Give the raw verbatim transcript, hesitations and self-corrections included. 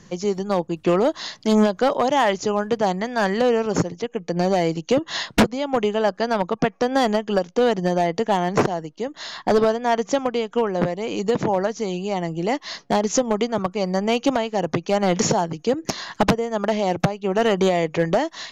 ചെയ്ത് നോക്കിക്കോളൂ. നിങ്ങൾക്ക് ഒരാഴ്ച കൊണ്ട് തന്നെ നല്ലൊരു റിസൾട്ട് കിട്ടുന്നതായിരിക്കും. പുതിയ മുടികളൊക്കെ നമുക്ക് പെട്ടെന്ന് തന്നെ കിളിർത്ത് വരുന്നതായിട്ട് കാണാൻ സാധിക്കും. അതുപോലെ നരച്ച മുടിയൊക്കെ ഉള്ളവർ ഇത് ഫോളോ ചെയ്യുകയാണെങ്കിൽ നരച്ച മുടി നമുക്ക് എന്നേക്കുമായി കറുപ്പിക്കാനായിട്ട് സാധിക്കും. അപ്പോൾ ഇത് നമ്മുടെ ഹെയർ പാക്ക് ഇവിടെ റെഡി ആയിട്ടുണ്ട്.